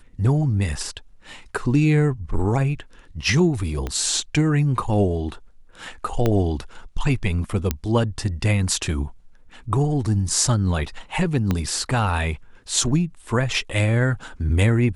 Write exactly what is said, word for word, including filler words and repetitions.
No mist, clear, bright, jovial, stirring cold, cold, piping for the blood to dance to, golden sunlight, heavenly sky, sweet fresh air, merry